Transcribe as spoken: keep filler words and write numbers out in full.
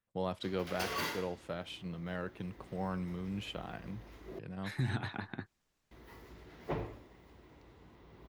We'll have to go back to good old-fashioned American corn moonshine, you know?